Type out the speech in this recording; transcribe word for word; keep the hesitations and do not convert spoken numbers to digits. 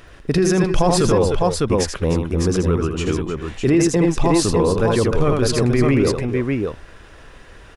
"It is impossible," exclaimed the miserable Jew. "It is impossible that your purpose can be real.